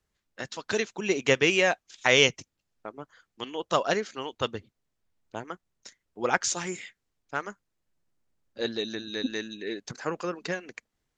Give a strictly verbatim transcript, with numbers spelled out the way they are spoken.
هتفكري في كل ايجابيه في حياتك، فاهمه؟ من نقطه الف لنقطه ب، فاهمه؟ والعكس صحيح، فاهمه؟ ال- ال- ال- ال- ال- انت بتحاول بقدر الامكان انك